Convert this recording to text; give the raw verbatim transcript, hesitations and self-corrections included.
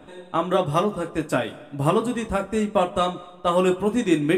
আমরা ভালো থাকতে চাই। ভালো যদি থাকতেই পারতাম তাহলে প্রতিদিন